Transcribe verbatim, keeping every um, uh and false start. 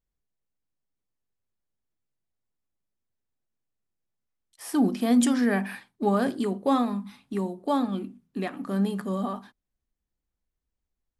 四五天，就是我有逛有逛两个那个。